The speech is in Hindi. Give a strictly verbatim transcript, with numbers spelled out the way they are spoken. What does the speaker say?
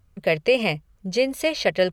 करते हैं जिनसे शटल